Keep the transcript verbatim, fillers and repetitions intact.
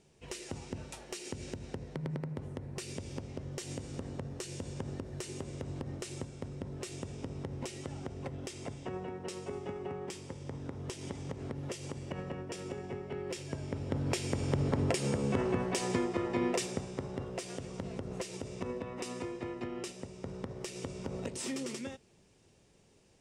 Too many